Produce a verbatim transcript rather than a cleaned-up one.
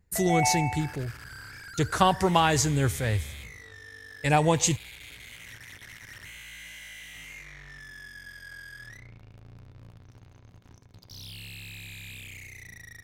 influencing people to compromise in their faith. And I want you to